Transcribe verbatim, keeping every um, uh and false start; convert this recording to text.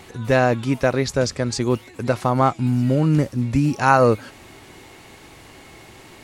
de guitarristes que han sigut de fama mundial.